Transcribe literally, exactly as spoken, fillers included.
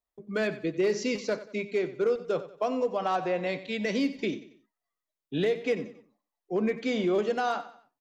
में विदेशी शक्ति के विरुद्ध पंग बना देने की नहीं थी, लेकिन उनकी योजना